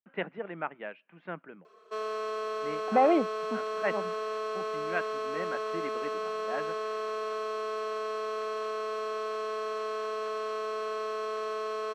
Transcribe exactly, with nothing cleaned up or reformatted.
interdire les mariages, tout simplement. Mais bah oui. Un prêtre continua tout de même à célébrer des mariages.